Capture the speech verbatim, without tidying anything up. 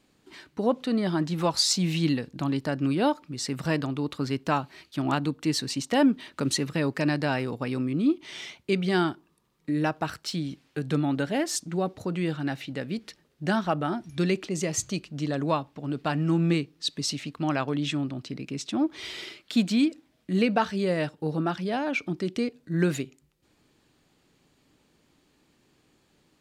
Pour obtenir un divorce civil dans l'État de New York, mais c'est vrai dans d'autres États qui ont adopté ce système, comme c'est vrai au Canada et au Royaume-Uni, eh bien, la partie demanderesse doit produire un affidavit d'un rabbin, de l'ecclésiastique, dit la loi, pour ne pas nommer spécifiquement la religion dont il est question, qui dit « les barrières au remariage ont été levées ».